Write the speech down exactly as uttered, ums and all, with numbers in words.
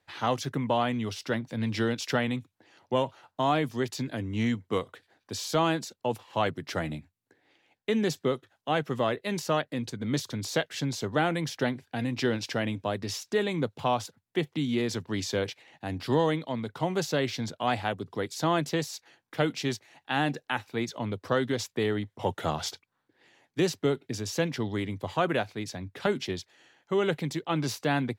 How to combine your strength and endurance training? Well, I've written a new book, The Science of Hybrid Training. In this book, I provide insight into the misconceptions surrounding strength and endurance training by distilling the past fifty years of research and drawing on the conversations I had with great scientists, coaches, and athletes on the Progress Theory podcast. This book is essential reading for hybrid athletes and coaches who are looking to understand the